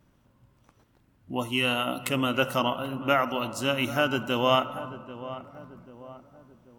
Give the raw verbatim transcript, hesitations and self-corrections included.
وهي كما ذكر بعض أجزاء هذا الدواء